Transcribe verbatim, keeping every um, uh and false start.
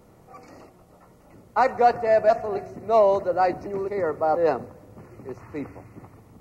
I've got to have athletes know that I genuinely care about them, his people.